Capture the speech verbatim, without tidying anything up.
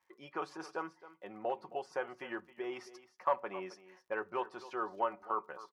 ecosystem and multiple seven-figure based companies that are built to serve one purpose.